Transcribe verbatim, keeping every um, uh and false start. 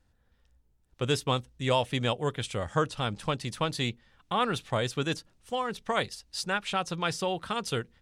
But this month, the all-female orchestra Her Time twenty twenty honors Price with its Florence Price Snapshots of My Soul concert